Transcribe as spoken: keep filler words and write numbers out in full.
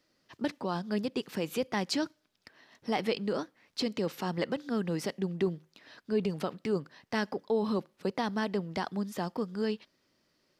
Bất quá ngươi nhất định phải giết ta trước. Lại vậy nữa, Trương Tiểu Phàm lại bất ngờ nổi giận đùng đùng. Ngươi đừng vọng tưởng ta cũng ô hợp với tà ma đồng đạo môn giáo của ngươi.